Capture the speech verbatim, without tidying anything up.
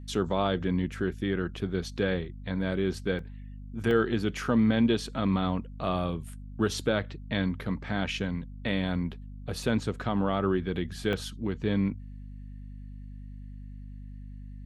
survived in New Trier Theater to this day, and that is that there is a tremendous amount of respect and compassion and a sense of camaraderie that exists within